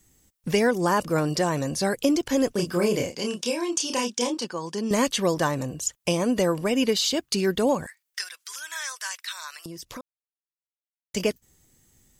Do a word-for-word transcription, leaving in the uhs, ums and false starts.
Their lab-grown diamonds are independently graded and guaranteed identical to natural diamonds, and they're ready to ship to your door. Go to Blue Nile dot com and use pro to get